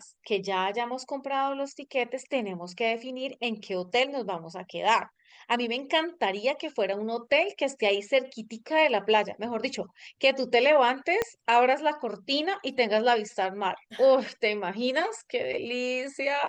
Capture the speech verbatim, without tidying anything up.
que ya hayamos comprado los tiquetes, tenemos que definir en qué hotel nos vamos a quedar. A mí me encantaría que fuera un hotel que esté ahí cerquitica de la playa. Mejor dicho, que tú te levantes, abras la cortina y tengas la vista al mar. Uf, ¿te imaginas? ¡Qué delicia!